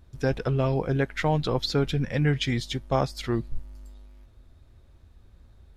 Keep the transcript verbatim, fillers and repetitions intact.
that allow electrons of certain energies to pass through.